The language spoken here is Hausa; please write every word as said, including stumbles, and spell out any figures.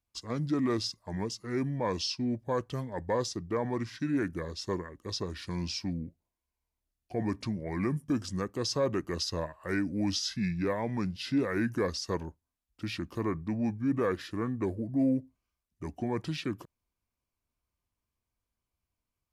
Los Angeles a matsayin masu fatan a ba su damar shirya gasar a ƙasashensu. Kwamitin Olympics na ƙasa da ƙasa I O C ya amince a yi gasar ta shekarar dubu biyu da ashirin da hudu da kuma ta shekarar